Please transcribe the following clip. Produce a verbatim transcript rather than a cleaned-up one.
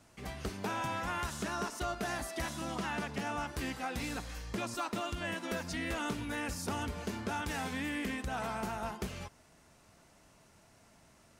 Ah, se ela soubesse que é com raiva que ela fica linda, que eu só tô vendo eu te amo nesse homem da minha vida.